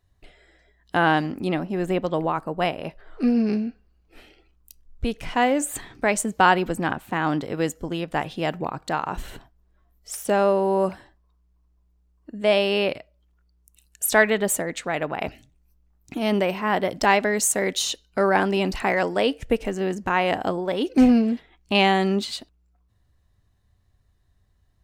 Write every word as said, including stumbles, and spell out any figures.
Um, you know, he was able to walk away. Mm-hmm. Because Bryce's body was not found, it was believed that he had walked off. So they started a search right away. And they had divers search around the entire lake because it was by a lake. Mm-hmm. And